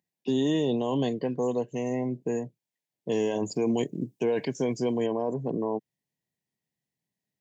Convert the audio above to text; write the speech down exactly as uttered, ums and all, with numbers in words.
Sí, no, me ha encantado la gente, eh, han sido muy, de verdad que se han sido muy amables, no